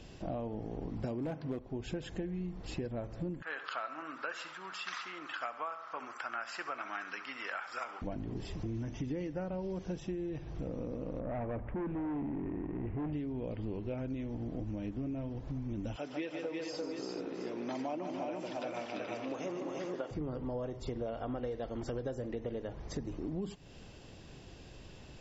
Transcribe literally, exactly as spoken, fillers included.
او دولت به کوشش کوي چې راتلونکی قانون داسې جوړ شي چې انتخابات په متناسبه نمایندګي د احزاب باندې وشي. نتیجه یې دا راووته چې هغه ټولې هیلې او ارزوګانې او امیدونه د خدمت یو نامعلوم حالت مهم مهم موارد چې له عمله دغه مسودې ځنډېدلې ده څه دي؟ اوس